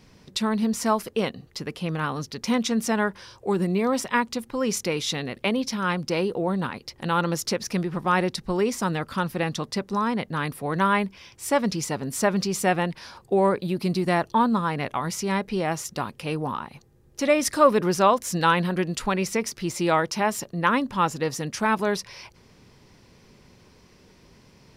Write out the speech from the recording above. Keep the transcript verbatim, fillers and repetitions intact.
turn himself in to the Cayman Islands Detention Center or the nearest active police station at any time, day or night. Anonymous tips can be provided to police on their confidential tip line at nine four nine, seven seven seven seven, or you can do that online at r c i p s dot k y. Today's COVID results: nine hundred twenty-six P C R tests, nine positives in travelers,